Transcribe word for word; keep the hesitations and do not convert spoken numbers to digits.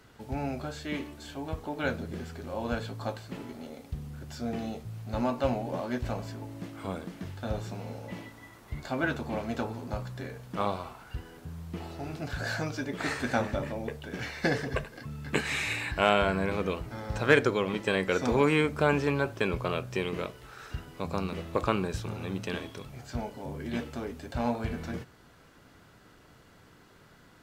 僕も昔小学校ぐらいの時ですけど、青大将飼ってた時に普通に生卵をあげてたんですよ。はい、ただその食べるところは見たことなくて、あこんな感じで食ってたんだと思ってああなるほど、食べるところ見てないからどういう感じになってんのかなっていうのが分かんな分かんないですもんね、見てないと。いつもこう入れといて卵入れといて